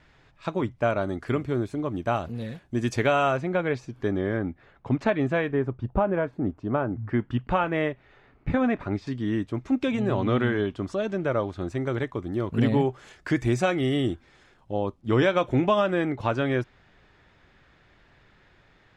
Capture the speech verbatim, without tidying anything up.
하고 있다라는 그런 표현을 쓴 겁니다. 네. 근데 이제 제가 생각을 했을 때는 검찰 인사에 대해서 비판을 할 수는 있지만 음. 그 비판의 표현의 방식이 좀 품격 있는 음. 언어를 좀 써야 된다라고 저는 생각을 했거든요. 그리고 네. 그 대상이 어, 여야가 공방하는 과정에서